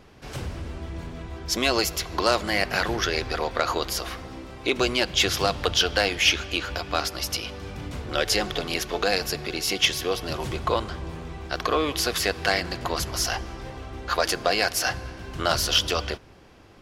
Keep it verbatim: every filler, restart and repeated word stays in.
Смелость – главное оружие первопроходцев, ибо нет числа поджидающих их опасностей. Но тем, кто не испугается пересечь звездный Рубикон, откроются все тайны космоса. Хватит бояться, нас ждет и